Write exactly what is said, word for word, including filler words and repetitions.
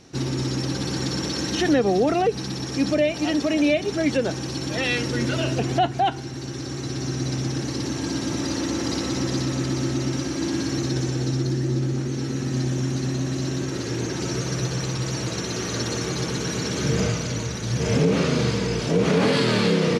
Shouldn't have a water leak. You put you didn't put any antifreeze in it. Yeah, antifreeze in it.